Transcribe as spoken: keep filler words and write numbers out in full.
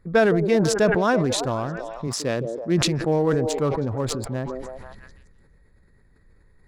"You better begin to step lively, Star," he said, reaching forward and stroking the horse's neck.